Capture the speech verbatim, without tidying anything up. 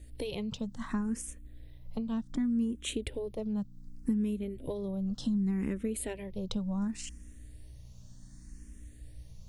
They entered the house, and after meat she told them that the maiden Olwen came there every Saturday to wash.